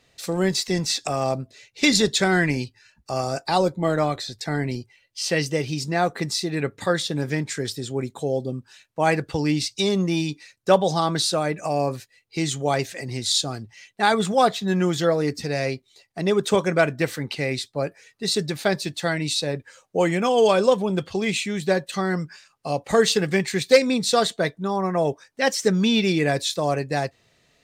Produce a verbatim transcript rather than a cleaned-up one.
For instance, um, his attorney, uh, Alec Murdaugh's attorney, says that he's now considered a person of interest, is what he called him, by the police in the double homicide of his wife and his son. Now, I was watching the news earlier today, and they were talking about a different case, but this a defense attorney said, well, you know, I love when the police use that term, uh, person of interest. They mean suspect. No, no, no. That's the media that started that.